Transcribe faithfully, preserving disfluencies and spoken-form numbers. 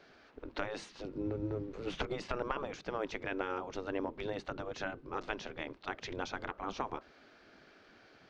To jest, z drugiej strony mamy już w tym momencie grę na urządzenie mobilne, jest to The Witcher Adventure Game, tak, czyli nasza gra planszowa.